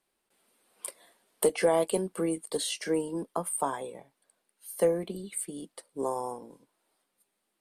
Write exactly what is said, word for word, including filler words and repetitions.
The dragon breathed a stream of fire thirty feet long.